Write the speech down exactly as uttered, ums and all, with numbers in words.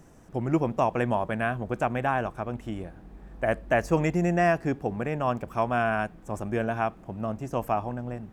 ผมไม่รู้ผมตอบอะไรหมอไปนะผมก็จำไม่ได้หรอกครับบางทีอ่ะแต่แต่ช่วงนี้ที่แน่ๆคือผมไม่ได้นอนกับเขามา สองสาม เดือนแล้วครับผมนอนที่โซฟาห้องนั่งเล่น